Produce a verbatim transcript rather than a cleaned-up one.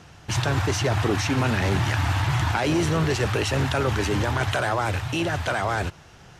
instantes se aproximan a ella. Ahí es donde se presenta lo que se llama trabar, ir a trabar.